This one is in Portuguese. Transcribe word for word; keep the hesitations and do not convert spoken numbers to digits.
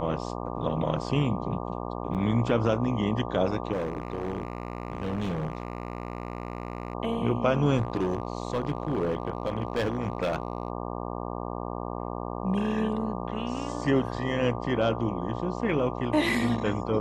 normal assim, eu não tinha avisado ninguém de casa que, ó, eu tô em reunião. Meu pai não entrou, só de cueca, pra me perguntar Meu Deus. se eu tinha tirado o lixo. Eu sei lá o que ele me perguntou.